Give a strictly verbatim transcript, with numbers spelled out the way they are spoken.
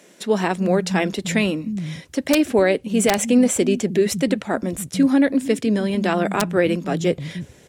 will have more time to train. To pay for it, he's asking the city to boost the department's two hundred fifty million dollars operating budget